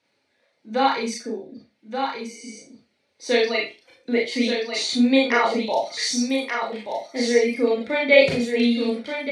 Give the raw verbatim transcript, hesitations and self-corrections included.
That is cool. That is... So it's like, literally, so it's like, mint out of the box. Mint out of the box. It's really cool. And the print date is really cool. The print date